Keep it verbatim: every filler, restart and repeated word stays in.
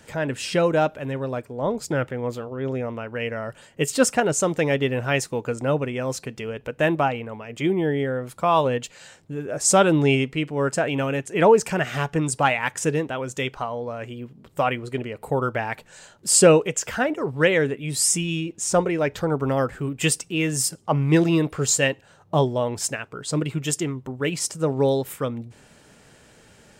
kind of showed up and they were like, long snapping wasn't really on my radar. It's just kind of something I did in high school because nobody else could do it. But then by, you know, my junior year of college, uh, suddenly people were telling, you know, and it's, it always kind of happens by accident. That was DePaul. Uh, he thought he was going to be a quarterback. So it's kind of rare that you see somebody like Turner Bernard who just is a million percent a long snapper, somebody who just embraced the role from